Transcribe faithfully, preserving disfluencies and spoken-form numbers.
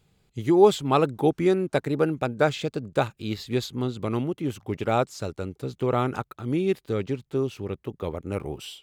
یہِ اوس ملک گوپیَن تقریباً پنداہ شیتھ داہ عیسویَس منٛز بنوٚومُت یُس گجرات سلطنتَس دوران اکھ امیر تاجر تہٕ سورتُک گورنر اوس۔